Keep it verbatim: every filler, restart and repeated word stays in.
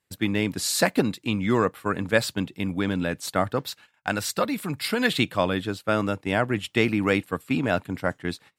has been named the second in Europe for investment in women-led startups. And a study from Trinity College has found that the average daily rate for female contractors